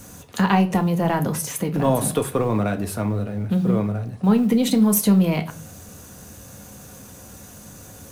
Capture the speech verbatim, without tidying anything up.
A aj tam je tá radosť z tej práce. No, to v prvom rade, samozrejme. V prvom rade. Mojím dnešným hosťom je